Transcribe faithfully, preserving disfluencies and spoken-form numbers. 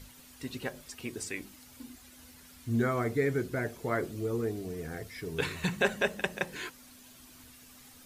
Did you get to keep the suit? No, I gave it back quite willingly, actually.